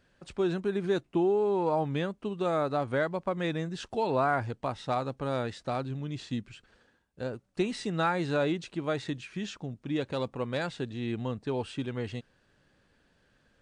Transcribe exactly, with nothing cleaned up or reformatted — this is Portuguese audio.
Por exemplo, ele vetou aumento da, da verba para merenda escolar repassada para estados e municípios. É, tem sinais aí de que vai ser difícil cumprir aquela promessa de manter o auxílio emergencial?